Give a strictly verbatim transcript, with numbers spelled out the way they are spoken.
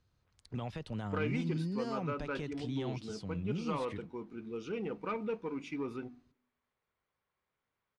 Mais en fait, on a un énorme paquet de clients qui sont minuscules.